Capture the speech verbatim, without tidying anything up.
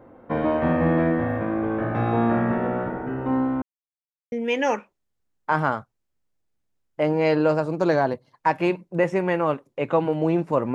El menor. Ajá. En el- los asuntos legales. Aquí decir menor es como muy informal.